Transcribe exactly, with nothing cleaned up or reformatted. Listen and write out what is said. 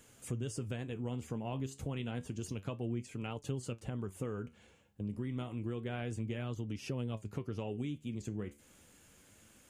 for this event. It runs from August twenty-ninth, so just in a couple weeks from now, till September third. And the Green Mountain Grill guys and gals will be showing off the cookers all week, eating some great